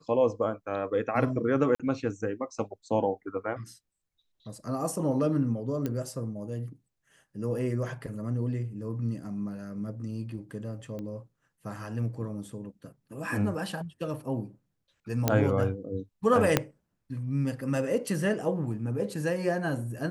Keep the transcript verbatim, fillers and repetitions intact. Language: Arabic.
خلاص بقى انت بقيت عارف اه. الرياضه بقت ماشيه ازاي، مكسب وخساره وكده، فاهم؟ بس بس انا اصلا والله من الموضوع اللي بيحصل، المواضيع دي اللي هو ايه، الواحد كان زمان يقول ايه، اللي هو ابني اما اما ابني يجي وكده ان شاء الله فهعلمه كوره من صغره بتاع، الواحد ما امم. بقاش عنده شغف قوي للموضوع ايوه، ده. ايوه، ايوه، الكوره ايوه. بقت ما ما بقتش زي الاول، ما بقتش زي انا